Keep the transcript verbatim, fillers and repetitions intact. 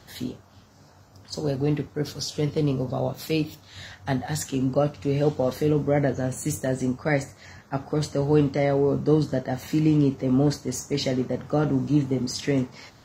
fear. So we're going to pray for strengthening of our faith and asking God to help our fellow brothers and sisters in Christ across the whole entire world, those that are feeling it the most especially, that God will give them strength,